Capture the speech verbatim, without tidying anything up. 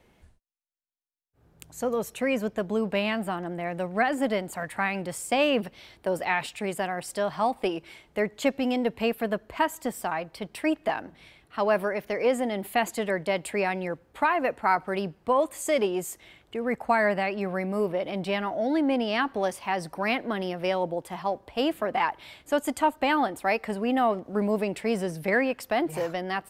So those trees with the blue bands on them there, the residents are trying to save those ash trees that are still healthy. They're chipping in to pay for the pesticide to treat them. However, if there is an infested or dead tree on your private property, both cities do require that you remove it. And Jana, only Minneapolis has grant money available to help pay for that. So it's a tough balance, right? Because we know removing trees is very expensive, yeah. and that's